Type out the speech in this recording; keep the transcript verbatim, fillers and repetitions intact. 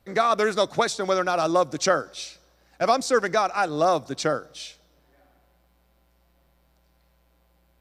God, there's no question whether or not I love the church. If I'm serving God, I love the church.